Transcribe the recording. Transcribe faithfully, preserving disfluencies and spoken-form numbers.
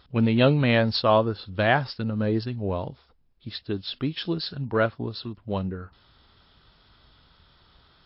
When the young man saw this vast and amazing wealth, he stood speechless and breathless with wonder.